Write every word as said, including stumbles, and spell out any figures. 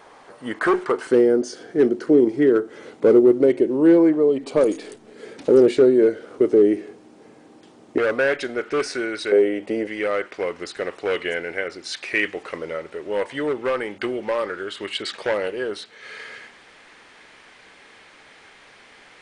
You could put fans in between here, but it would make it really, really tight. I'm going to show you with a, you know, imagine that this is a D V I plug that's going to plug in and has its cable coming out of it. Well, if you were running dual monitors, which this client is,